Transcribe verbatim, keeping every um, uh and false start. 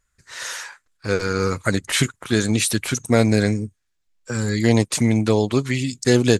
Ee, Hani Türklerin işte Türkmenlerin e, yönetiminde olduğu bir devlet.